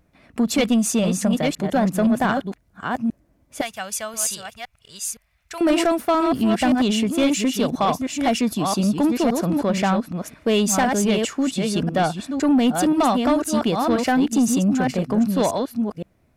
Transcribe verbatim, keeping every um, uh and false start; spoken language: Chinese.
不确定性正在不断增大。下一条消息，中美双方于当地时间十九号开始举行工作层磋商，为下个月初举行的中美经贸高级别磋商进行准备工作。